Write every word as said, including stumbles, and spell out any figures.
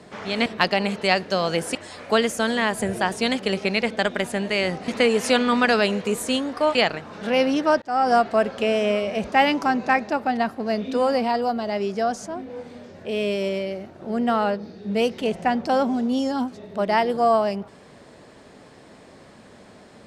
Viene acá en este acto decir cuáles son las sensaciones que les genera estar presente en esta edición número veinticinco. Cierre. Revivo todo porque estar en contacto con la juventud es algo maravilloso. Eh, uno ve que están todos unidos por algo en